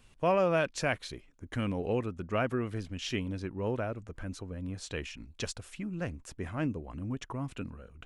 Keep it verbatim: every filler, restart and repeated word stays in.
"Follow that taxi," the colonel ordered the driver of his machine as it rolled out of the Pennsylvania station, just a few lengths behind the one in which Grafton rode.